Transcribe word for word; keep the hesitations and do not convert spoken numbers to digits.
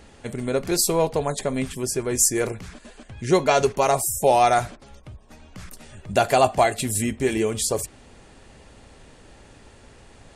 em primeira pessoa, automaticamente você vai ser jogado para fora daquela parte V I P ali, onde só fica